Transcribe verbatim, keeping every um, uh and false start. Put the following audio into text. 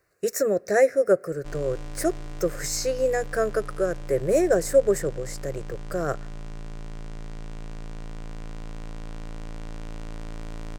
いつも台風が来るとちょっと不思議な感覚があって、目がしょぼしょぼしたりとか、